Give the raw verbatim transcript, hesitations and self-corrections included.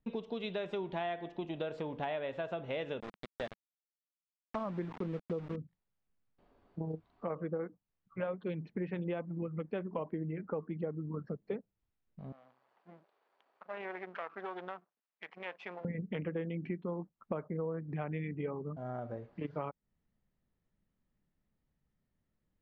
कुछ कुछ इधर से उठाया कुछ कुछ उधर से उठाया, वैसा सब है जरूर। हाँ बिल्कुल, मतलब वो काफी था, या तो इंस्पिरेशन लिया भी बोल सकते हैं, अभी कॉपी भी लिया, कॉपी किया भी बोल सकते हैं। हम्म। हाँ ये, लेकिन काफी लोग ना, इतनी अच्छी मूवी एंटरटेनिंग थी तो बाकी लोगों ने ध्यान ही नहीं दिया होगा। हाँ भाई। ये कहा